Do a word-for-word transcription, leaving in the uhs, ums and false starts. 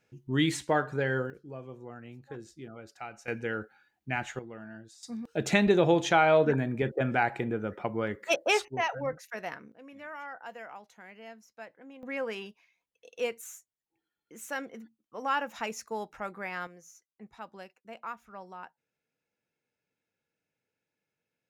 re-spark their love of learning because, you know, as Todd said, they're natural learners. Mm-hmm. Attend to the whole child and then get them back into the public if school. That works for them. I mean, there are other alternatives, but I mean, really, it's some a lot of high school programs in public, they offer a lot